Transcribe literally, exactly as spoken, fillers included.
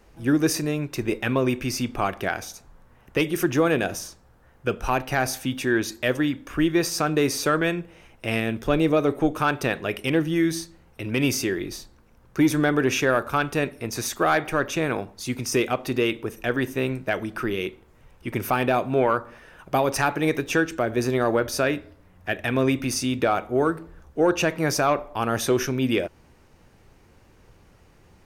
You're listening to the M L E P C podcast. Thank you for joining us. The podcast features every previous Sunday's sermon and plenty of other cool content like interviews and mini-series. Please remember to share our content and subscribe to our channel so you can stay up to date with everything that we create. You can find out more about what's happening at the church by visiting our website at M L E P C dot org or checking us out on our social media.